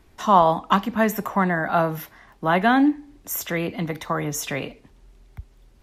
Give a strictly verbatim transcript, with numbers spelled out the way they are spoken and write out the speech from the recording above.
Hall occupies the corner of Lygon Street and Victoria Street.